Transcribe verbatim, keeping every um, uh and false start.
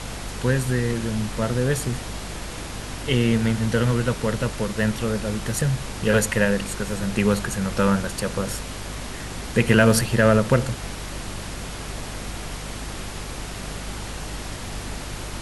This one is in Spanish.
Después de, de un par de veces, eh, me intentaron abrir la puerta por dentro de la habitación. Ya ves que era de las casas antiguas que se notaban las chapas de qué lado se giraba la puerta.